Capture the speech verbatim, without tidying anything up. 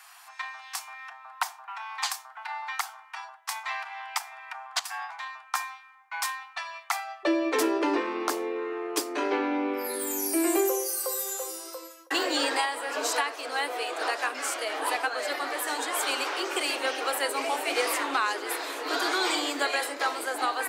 Meninas, a gente está aqui no evento da Carlos Tevez. Acabou de acontecer um desfile incrível que vocês vão conferir as filmagens. Foi tudo lindo, apresentamos as novas